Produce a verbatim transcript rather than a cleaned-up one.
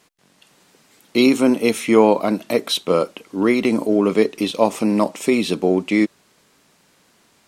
Even if you're an expert, reading all of it is often not feasible due